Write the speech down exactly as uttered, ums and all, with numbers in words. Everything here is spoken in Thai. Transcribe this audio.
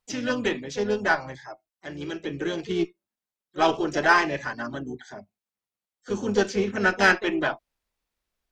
ชื่อเรื่องเด่นไม่ใช่เรื่องดังนะครับอันนี้มันเป็นเรื่องที่เราควรจะได้ในฐานะมนุษย์ครับคือคุณจะทีทพนักงานเป็นแบบ